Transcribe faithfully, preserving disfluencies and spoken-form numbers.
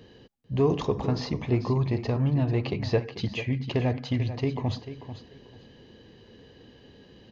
D'autres principes légaux déterminent avec exactitude quelle activité constitue